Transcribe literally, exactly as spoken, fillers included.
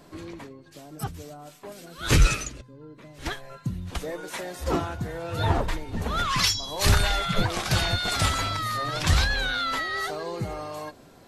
Ever since my girl left me, my whole life ain't happened so long, so long.